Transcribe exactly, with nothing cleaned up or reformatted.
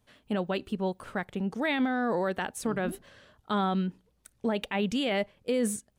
you know, white people correcting grammar or that sort mm-hmm. of um, like idea is